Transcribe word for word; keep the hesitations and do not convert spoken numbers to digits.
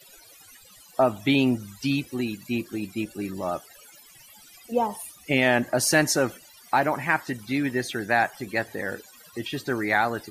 of being deeply, deeply, deeply loved. Yes. And a sense of, I don't have to do this or that to get there. It's just a reality.